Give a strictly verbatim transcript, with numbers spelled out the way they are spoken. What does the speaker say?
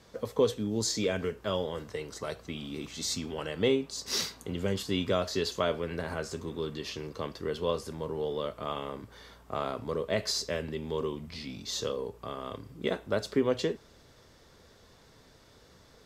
Of course, we will see Android L on things like the H T C One M eight, and eventually Galaxy S five when that has the Google Edition come through, as well as the Motorola um, uh, Moto X and the Moto G. So um, yeah, that's pretty much it.